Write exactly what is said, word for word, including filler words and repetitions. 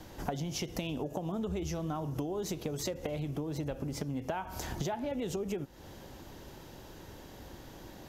A gente tem o Comando Regional doze, que é o C P R doze da Polícia Militar, já realizou de